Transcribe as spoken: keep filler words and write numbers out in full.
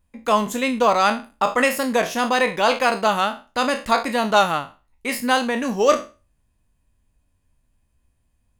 Counselling ਦੌਰਾਨ ਆਪਣੇ ਸੰਘਰਸ਼ਾਂ ਬਾਰੇ ਗੱਲ ਕਰਦਾ ਹਾਂ ਤਾਂ ਮੈਂ ਥੱਕ ਜਾਂਦਾ ਹਾਂ। ਇਸ ਨਾਲ ਮੈਨੂੰ ਹੋਰ